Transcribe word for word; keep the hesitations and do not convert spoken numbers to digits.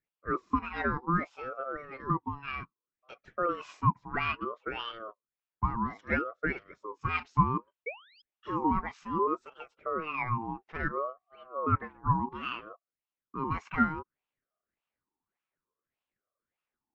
or sitting on horses or even looking at a twenty-six wagon train. That was great for Missus Sampson. He's never seen this in his career in Peru. We never will again. In this guy.